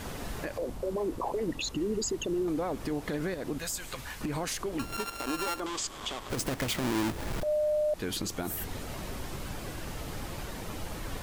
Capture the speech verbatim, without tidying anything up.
Om man sjukskriver sig kan man ändå alltid åka iväg. Och dessutom, vi har skolpuppar. Nu vågar man kappen stackars familj. Tusen spänn.